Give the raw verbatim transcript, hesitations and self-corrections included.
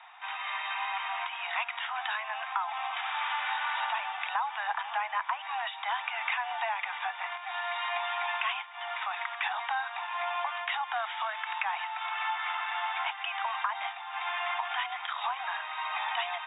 Direkt vor deinen Augen. Dein Glaube an deine eigene Stärke kann Berge versetzen. Geist folgt Körper und Körper folgt Geist. Es geht um alles. Um deine Träume, deine